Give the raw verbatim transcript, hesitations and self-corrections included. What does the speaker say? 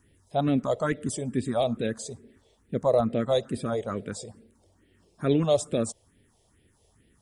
Hän antaa kaikki syntisi anteeksi ja parantaa kaikki sairautesi. Hän lunastaa